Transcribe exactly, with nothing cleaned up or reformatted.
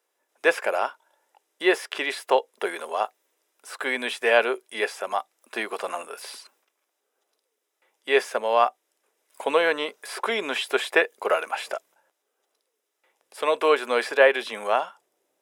ですからイエス・キリストというのは救い主であるイエス様ということなのです。イエス様はこの世に救い主として来られました。その当時のイスラエル人は